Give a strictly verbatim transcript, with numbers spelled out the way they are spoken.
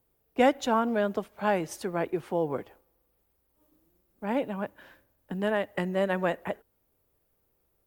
Get John Randolph Price to write you forward. Right? And I went, and then I and then I went, I,